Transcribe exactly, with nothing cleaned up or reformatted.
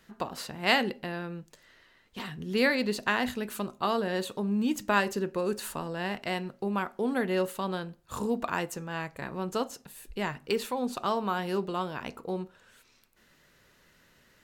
passen. Hè? Um, ja, leer je dus eigenlijk van alles om niet buiten de boot te vallen en om maar onderdeel van een groep uit te maken. Want dat ja, is voor ons allemaal heel belangrijk om